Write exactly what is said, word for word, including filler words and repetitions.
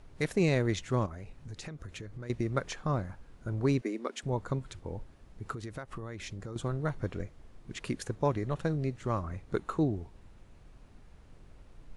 If the air is dry, the temperature may be much higher and we be much more comfortable because evaporation goes on rapidly, which keeps the body not only dry but cool.